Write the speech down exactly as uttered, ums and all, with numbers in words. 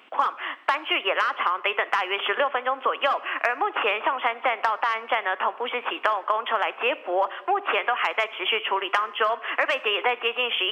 况，班距也拉长，得等大约十六分钟左右。而目前象山站到大安站呢，同步是启动公车来接驳，目前都还在持续处理当中。而北捷也在接近十一